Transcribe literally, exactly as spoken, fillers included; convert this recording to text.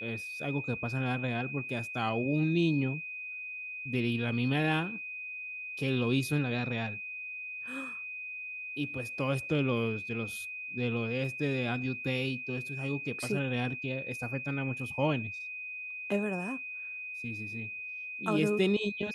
es algo que pasa en la vida real porque hasta hubo un niño de la misma edad que lo hizo en la vida real. Y pues todo esto de los, de los, de lo de este, de Andrew Tate, y todo esto es algo que pasa en la Sí, real que está afectando a muchos jóvenes. es verdad. Sí, sí, sí. Y Ahora, este niño